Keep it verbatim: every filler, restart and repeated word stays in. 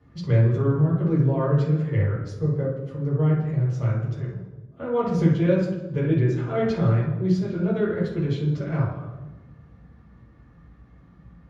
This man with a remarkably large head of hair spoke up from the right-hand side of the table. I want to suggest that it is high time we sent another expedition to Alpha.